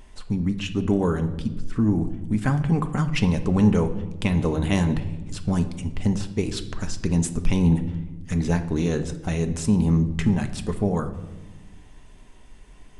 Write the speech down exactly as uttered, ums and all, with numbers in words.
As we reached the door and peeped through, we found him crouching at the window, candle in hand, his white, intense face pressed against the pane, exactly as I had seen him two nights before.